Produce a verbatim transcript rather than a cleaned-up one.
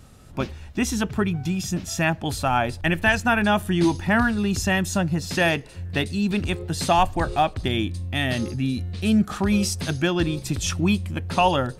But this is a pretty decent sample size. And if that's not enough for you, apparently Samsung has said that even if the software update and the increased ability to tweak the color